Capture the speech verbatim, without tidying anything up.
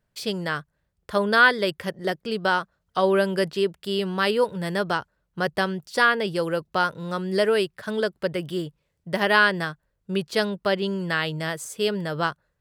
ꯁꯤꯡꯅ ꯊꯧꯅꯥ ꯂꯩꯈꯠꯂꯛꯂꯤꯕ ꯑꯧꯔꯪꯒꯖꯦꯕꯀꯤ ꯃꯥꯢꯌꯣꯛꯅꯅꯕ ꯃꯇꯝ ꯆꯥꯅ ꯌꯧꯔꯛꯄ ꯉꯝꯂꯔꯣꯏ ꯈꯪꯂꯛꯄꯗꯒꯤ ꯗꯥꯔꯥꯅ ꯃꯤꯆꯪ ꯄꯔꯤꯡ ꯅꯥꯏꯅ ꯁꯦꯝꯅꯕ